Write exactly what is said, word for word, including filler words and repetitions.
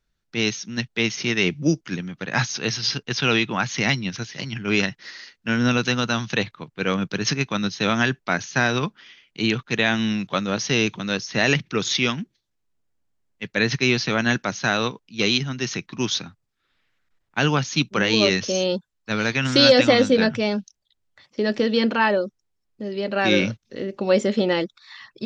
Es una especie de bucle, me parece. Ah, eso, eso, eso lo vi como hace años, hace años lo vi. eh. No, no lo tengo tan fresco, pero me parece que cuando se van al pasado, ellos crean, cuando hace, cuando se da la explosión, me parece que ellos se van al pasado y ahí es donde se cruza. Algo así por ahí Uh, es. ok. La verdad que no, no Sí, la o tengo sea, tan sino clara. que, sino que es bien raro, es bien raro, Sí, eh, como ese final.